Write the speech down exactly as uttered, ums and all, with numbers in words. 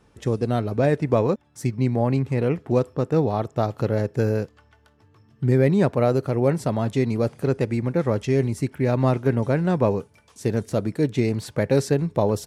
චෝදනා ලබා ඇති බව සිඩ්නි මෝර්නිං හෙරල්ඩ් පුවත්පත වාර්තා කර ඇත. මෙවැනි අපරාධකරුවන් සමාජයේ නිවත් කර තැබීමට රජය නිසි ක්‍රියාමාර්ග නොගන්නා බව සෙනට් සභික ජේම්ස් පැටර්සන් පවසයි.